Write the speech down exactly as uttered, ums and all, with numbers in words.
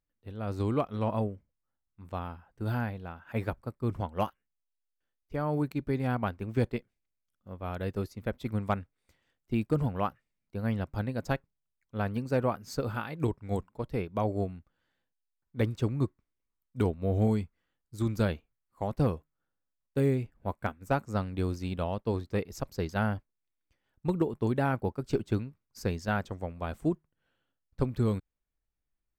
Đấy là rối loạn lo âu. Và thứ hai là hay gặp các cơn hoảng loạn. Theo Wikipedia bản tiếng Việt ấy, và đây tôi xin phép trích nguyên văn, thì cơn hoảng loạn, tiếng Anh là panic attack, là những giai đoạn sợ hãi đột ngột có thể bao gồm đánh trống ngực, đổ mồ hôi, run rẩy, khó thở, tê hoặc cảm giác rằng điều gì đó tồi tệ sắp xảy ra. Mức độ tối đa của các triệu chứng xảy ra trong vòng vài phút. Thông thường,